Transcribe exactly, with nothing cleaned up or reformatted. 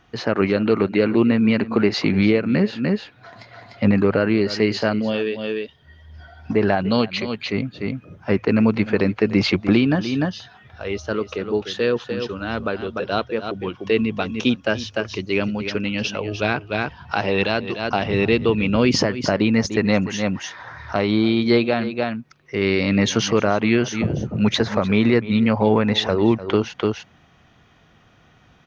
desarrollando los días lunes, miércoles y viernes en el horario de seis a nueve de la noche, ¿sí? Ahí tenemos diferentes disciplinas. Ahí está lo que es boxeo, funcional, bailoterapia, fútbol, tenis, banquitas, que llegan muchos niños a jugar, ajedrez, ajedrez, dominó y saltarines tenemos. Ahí llegan eh, en esos horarios muchas familias, niños, jóvenes, adultos,